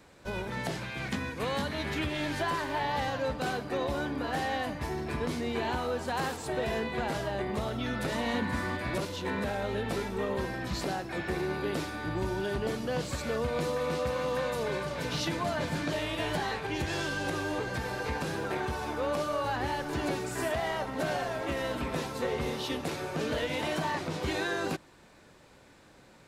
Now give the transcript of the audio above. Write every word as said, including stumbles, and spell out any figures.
All the dreams I had about going mad, and the hours I spent by that monument, watching Marilyn Monroe just like a baby rolling in the snow. She was a lady like you. Oh, I had to accept her invitation. A lady like you.